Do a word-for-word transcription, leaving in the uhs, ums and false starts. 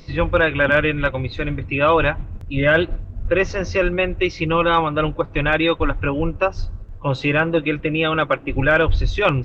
decisión para declarar en la comisión investigadora. Ideal presencialmente, y si no, le va a mandar un cuestionario con las preguntas, considerando que él tenía una particular obsesión